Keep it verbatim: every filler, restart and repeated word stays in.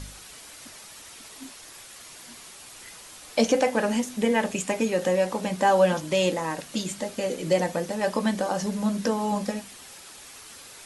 Es que te acuerdas del artista que yo te había comentado, bueno, de la artista que, de la cual te había comentado hace un montón, que